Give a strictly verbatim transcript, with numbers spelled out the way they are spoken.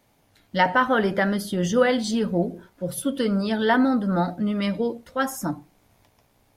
La parole est à Monsieur Joël Giraud, pour soutenir l'amendement numéro trois cents.